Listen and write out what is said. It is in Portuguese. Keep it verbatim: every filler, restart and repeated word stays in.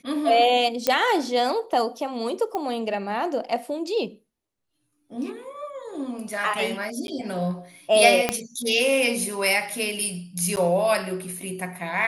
Uhum. É, já a janta, o que é muito comum em Gramado, é fondue. Hum, já até Aí, imagino. E aí é, é de queijo, é aquele de óleo que frita a carne?